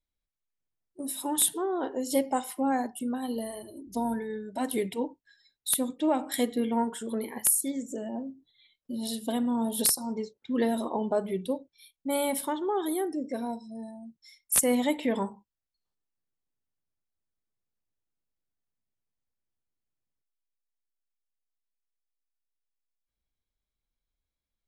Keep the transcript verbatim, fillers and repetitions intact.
Franchement, j'ai parfois du mal euh, dans le bas du dos, surtout après de longues journées assises. euh, je- vraiment, je sens des douleurs en bas du dos, mais franchement, rien de grave. euh, C'est récurrent.